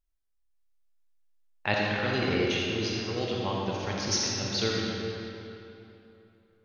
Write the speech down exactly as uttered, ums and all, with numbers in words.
At an early age he was enrolled among the Franciscan Observatory.